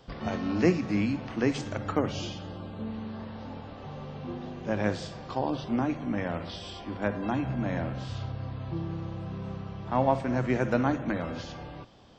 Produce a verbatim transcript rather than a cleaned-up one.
A lady placed a curse that has caused nightmares. You've had nightmares. How often have you had the nightmares?